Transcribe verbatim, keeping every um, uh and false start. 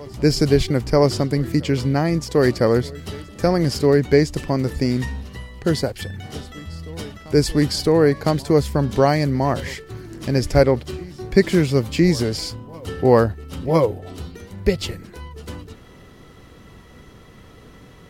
This edition of Tell Us Something features nine storytellers telling a story based upon the theme perception. This week's story comes to us from Brian Marsh and is titled Pictures of Jesus, or Whoa, Bitchin'.